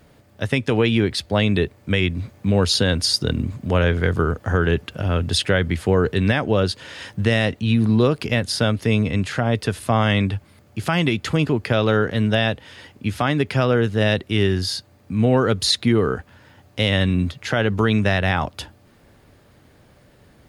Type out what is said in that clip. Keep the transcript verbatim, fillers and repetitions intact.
I think the way you explained it made more sense than what I've ever heard it uh, described before. And that was that you look at something and try to find, you find a twinkle color, and that you find the color that is more obscure and try to bring that out.